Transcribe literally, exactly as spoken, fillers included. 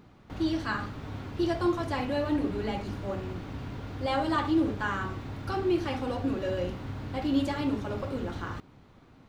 พี่คะพี่ก็ต้องเข้าใจด้วยว่าหนูดูแลกี่คนแล้วเวลาที่หนูตามก็ไม่มีใครเคารพหนูเลยและทีนี้จะให้หนูเคารพคนอื่นเหรอคะ